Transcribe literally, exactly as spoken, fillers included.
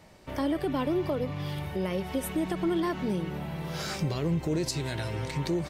তাহলে ওকে বারণ করো, লাইফ রিস্ক নিয়ে তো কোনো লাভ নেই। বারণ করেছি ম্যাডাম, কিন্তু